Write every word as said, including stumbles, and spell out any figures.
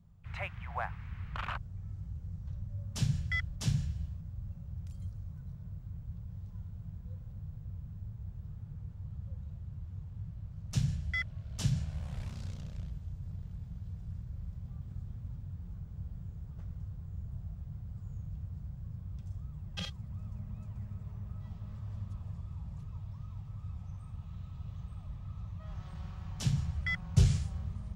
take you out.